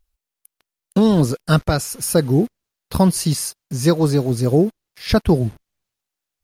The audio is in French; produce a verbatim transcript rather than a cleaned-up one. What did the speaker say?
onze impasse Sagot, trente-six, zéro zéro zéro, Châteauroux